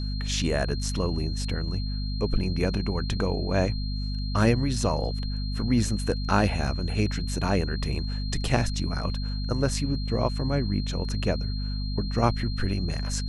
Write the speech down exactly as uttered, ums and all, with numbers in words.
she added slowly and sternly, opening the other door to go away. I am resolved, for reasons that I have and hatreds that I entertain, to cast you out, unless you withdraw from my reach altogether, or drop your pretty mask.